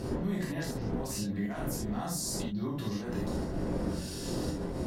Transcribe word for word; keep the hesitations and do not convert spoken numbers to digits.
Ну и, конечно же, после миграции у нас идут уже такие